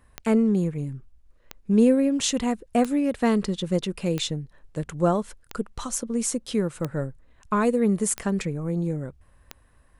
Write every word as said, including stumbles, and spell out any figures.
and Miriam. Miriam should have every advantage of education that wealth could possibly secure for her, either in this country or in Europe.